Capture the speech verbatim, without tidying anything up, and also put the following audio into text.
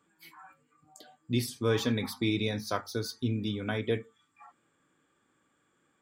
This version experienced success in the United